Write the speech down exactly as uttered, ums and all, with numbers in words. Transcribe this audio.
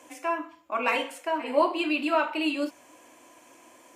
इसका और लाइक्स का। आई होप ये वीडियो आपके लिए यूज